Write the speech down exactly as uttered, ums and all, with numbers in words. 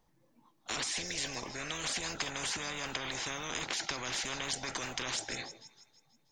Asimismo, denuncian que no se hayan realizado excavaciones de contraste.